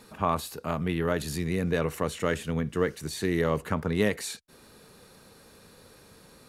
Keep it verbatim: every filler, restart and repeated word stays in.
past uh, media agency in the end out of frustration and went direct to the C E O of Company X.